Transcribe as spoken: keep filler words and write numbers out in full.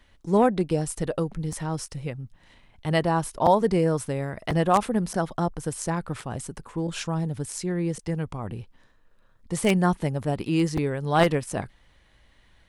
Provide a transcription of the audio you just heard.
Lord de Guest had opened his house to him, and had asked all the Dales there, and had offered himself up as a sacrifice at the cruel shrine of a serious dinner party, to say nothing of that easier and lighter sacrifice